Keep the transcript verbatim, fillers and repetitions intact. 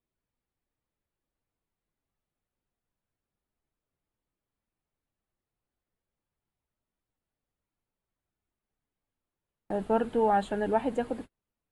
برضو عشان الواحد ياخد